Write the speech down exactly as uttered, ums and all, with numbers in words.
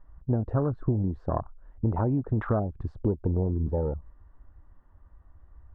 Now tell us whom you saw, and how you contrived to split the Norman's arrow.